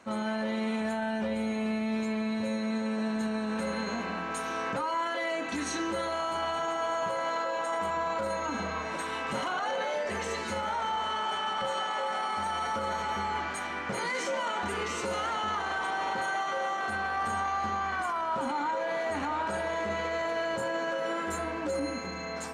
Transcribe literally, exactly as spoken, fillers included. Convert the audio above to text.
Hare Hare, Hare Krishna, Hare Krishna, Krishna Krishna, Hare Hare.